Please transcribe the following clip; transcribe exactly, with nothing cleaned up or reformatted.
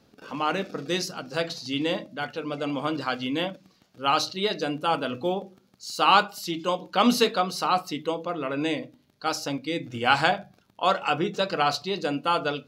हमारे प्रदेश अध्यक्ष जी ने, डॉक्टर मदन मोहन झा जी ने राष्ट्रीय जनता दल को सात सीटों, कम से कम सात सीटों पर लड़ने का संकेत दिया है और अभी तक राष्ट्रीय जनता दल